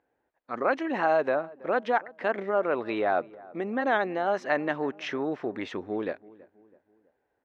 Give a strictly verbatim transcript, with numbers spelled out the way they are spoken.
الرجل هذا رجع كرر الغياب من منع الناس أنه تشوفه بسهولة.